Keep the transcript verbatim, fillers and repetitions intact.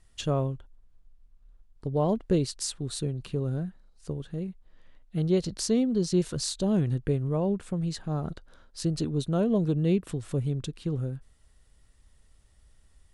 Child. The wild beasts will soon kill her, thought he, and yet it seemed as if a stone had been rolled from his heart, since it was no longer needful for him to kill her.